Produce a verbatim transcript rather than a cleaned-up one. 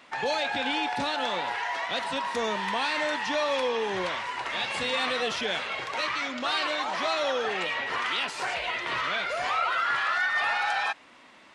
Boy, can he tunnel. That's it for Miner Joe. That's the end of the ship. Thank you, Miner Joe. Yes. Yes.